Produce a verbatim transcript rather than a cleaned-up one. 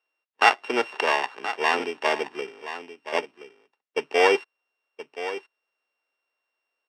Wrapped in a scarf and blinded by the blue, blinded by the blue. The boy, the boy.